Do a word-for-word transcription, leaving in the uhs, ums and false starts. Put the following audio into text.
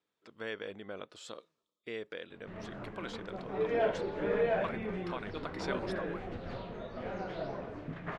V V-nimellä tuossa E P-linen musiikki. Paljon siitä tuolla pari tarinotakin selosta voi.